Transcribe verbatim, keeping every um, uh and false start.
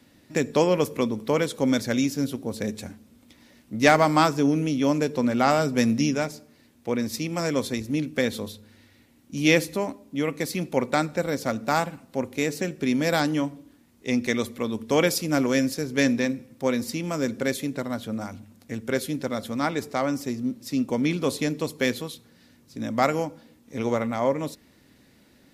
Todos los productores comercialicen su cosecha. Ya va más de un millón de toneladas vendidas por encima de los seis mil pesos. Y esto yo creo que es importante resaltar porque es el primer año en que los productores sinaloenses venden por encima del precio internacional. El precio internacional estaba en cinco mil doscientos pesos, sin embargo, el gobernador nos